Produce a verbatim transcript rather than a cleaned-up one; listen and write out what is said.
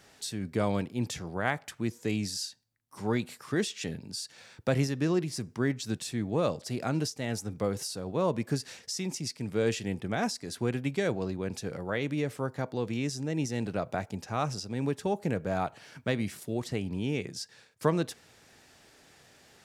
to go and interact with these Greek Christians, but his ability to bridge the two worlds. He understands them both so well because since his conversion in Damascus, where did he go? Well, he went to Arabia for a couple of years and then he's ended up back in Tarsus. I mean, we're talking about maybe fourteen years from the... T-